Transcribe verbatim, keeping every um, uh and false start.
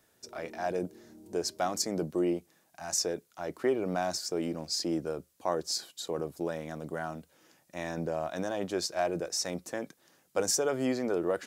I added this bouncing debris asset. I created a mask so you don't see the parts sort of laying on the ground. And, uh, and then I just added that same tint. But instead of using the directional